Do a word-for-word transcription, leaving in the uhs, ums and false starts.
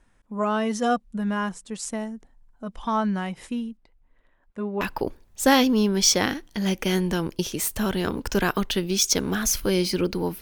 Rise up, the master said, upon thy feet. The Zajmijmy się legendą i historią, która oczywiście ma swoje źródło w